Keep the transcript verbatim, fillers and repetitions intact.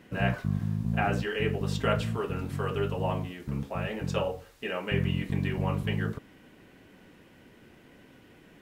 neck. As you're able to stretch further and further the longer you've been playing, until, you know, maybe you can do one finger